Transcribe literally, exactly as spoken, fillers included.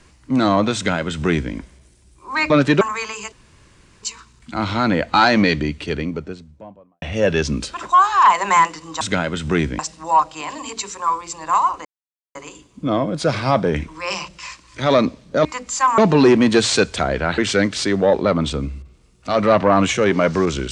No, this guy was breathing. Rick, well, if you don't really hit you. Oh, honey, I may be kidding, but this bump on my head isn't. But why? The man didn't just... This guy was breathing. Just walk in and hit you for no reason at all, did he? No, it's a hobby. Rick. Helen, Helen did someone... don't believe me, just sit tight. I'm precinct to see Walt Levinson. I'll drop around and show you my bruises.